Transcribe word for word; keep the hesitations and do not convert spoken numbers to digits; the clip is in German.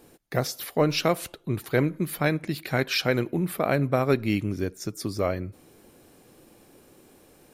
Gastfreundschaft und Fremdenfeindlichkeit scheinen unvereinbare Gegensätze zu sein.